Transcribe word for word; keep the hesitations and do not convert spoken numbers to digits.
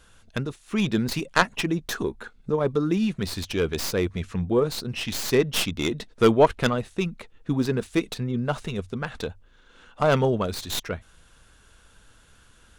and the freedoms he actually took, though I believe Missus Jervis saved me from worse than she said she did, though what can I think, who was in a fit and knew nothing of the matter? I am almost distracted.